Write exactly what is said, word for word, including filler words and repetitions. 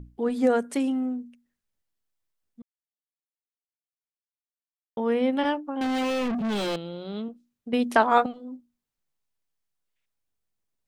อุ้ยเยอะจริงอุ้ยน่าไปหืมดีจัง